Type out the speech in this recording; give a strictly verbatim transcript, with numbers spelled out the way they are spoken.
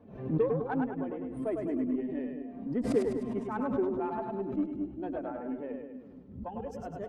दो अन्य बड़े फैसले लिए हैं जिससे किसानों को राहत मिलती नजर आ रही है। कांग्रेस अध्यक्ष